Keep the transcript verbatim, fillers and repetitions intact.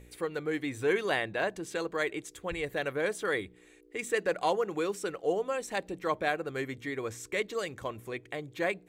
from the movie Zoolander to celebrate its twentieth anniversary. He said that Owen Wilson almost had to drop out of the movie due to a scheduling conflict, and Jake